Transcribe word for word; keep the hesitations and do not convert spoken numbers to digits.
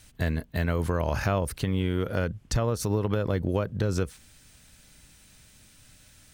and, and overall health. Can you uh, tell us a little bit, like, what does a